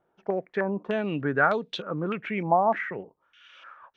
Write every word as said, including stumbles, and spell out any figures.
Talk ten ten without a military marshal